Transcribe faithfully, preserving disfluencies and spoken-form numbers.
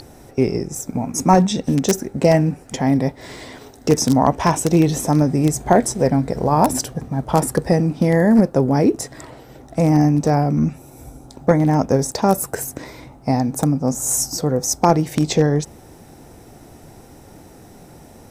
is won't smudge, and just again trying to give some more opacity to some of these parts so they don't get lost with my Posca pen here with the white, and um, bringing out those tusks and some of those sort of spotty features.